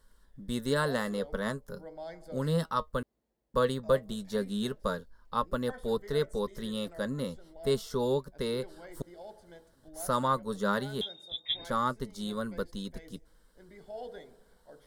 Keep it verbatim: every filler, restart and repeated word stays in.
विद्या लैने परैंत उ'नें अपनी बड़ी बड्डी जगीर पर अपने पोतरे पोतरियें कन्नै ते शौक ते समां गुजारियै शांत जीवन बतीत कीता।